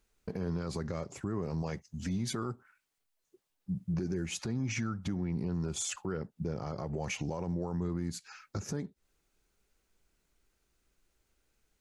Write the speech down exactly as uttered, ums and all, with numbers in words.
And as I got through it, I'm like, these are, there's things you're doing in this script that I, I've watched a lot of more movies. I think